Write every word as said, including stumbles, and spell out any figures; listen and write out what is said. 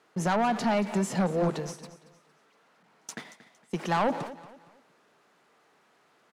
Sauerteig des Herodes. Sie glaubt,